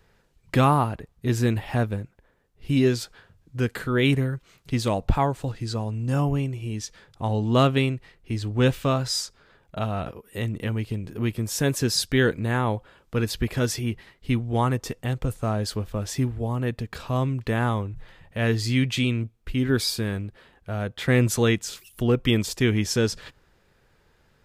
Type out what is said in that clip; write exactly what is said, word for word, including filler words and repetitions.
God is in heaven. He is the creator. He's all powerful. He's all knowing. He's all loving. He's with us. Uh, and, and we can, we can sense his spirit now, but it's because he, he wanted to empathize with us. He wanted to come down, as Eugene Peterson, uh, translates Philippians two. He says,